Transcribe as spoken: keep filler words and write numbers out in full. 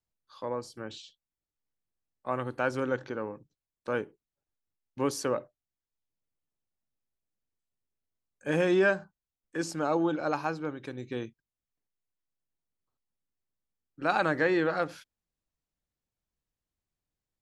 خلاص ماشي. آه، انا كنت عايز اقول لك كده برضه. طيب، بص بقى. ايه هي اسم اول آلة حاسبة ميكانيكية؟ لا، انا جاي بقى في.